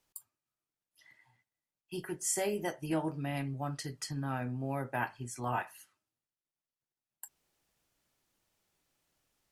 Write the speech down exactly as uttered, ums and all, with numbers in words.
He could see that the old man wanted to know more about his life.